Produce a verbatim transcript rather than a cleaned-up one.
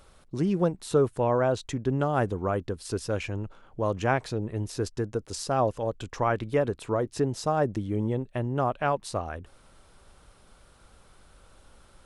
Lee went so far as to deny the right of secession, while Jackson insisted that the South ought to try to get its rights inside the Union and not outside.